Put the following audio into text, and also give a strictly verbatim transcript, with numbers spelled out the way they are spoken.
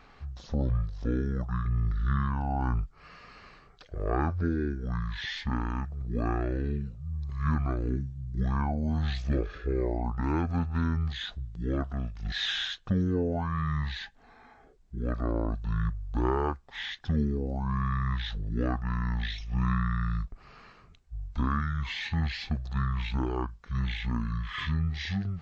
from voting here, and I've always said, well, you know, where is the hard evidence? What are the stories? What are the backstories? What is the basis of these accusations? And